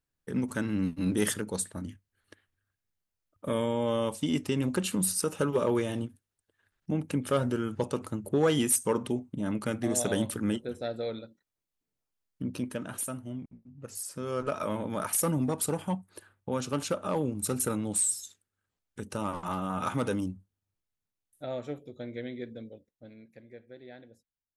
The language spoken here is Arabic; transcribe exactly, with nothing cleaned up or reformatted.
انه كان بيخرج اصلا يعني. آه في ايه تاني؟ ما كانش في مسلسلات حلوة قوي يعني. ممكن فهد البطل كان كويس برضو يعني، ممكن اديله اه سبعين في اه كنت المية لسه عايز اقول لك. يمكن كان احسنهم، بس آه لا آه، احسنهم بقى بصراحة هو اشغال شقة ومسلسل النص بتاع احمد امين. اه شفته كان جميل جدا برضه، كان كان جاب بالي يعني بس.